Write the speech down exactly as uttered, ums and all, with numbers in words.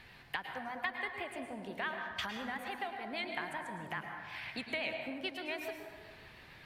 낮 동안 따뜻해진 공기가 밤이나 새벽에는 낮아집니다. 이때 공기 중에 습